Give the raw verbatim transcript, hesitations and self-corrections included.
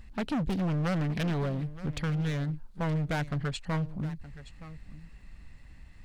I can beat you in running anyway, returned Nan, falling back on her strong point.